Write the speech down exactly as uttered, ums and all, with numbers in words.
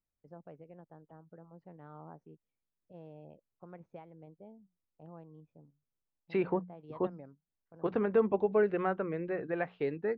esos países que no están tan promocionados así eh, comercialmente, es buenísimo. Me Sí, jus- encantaría jus- también conocer. justamente un poco por el tema también de, de la gente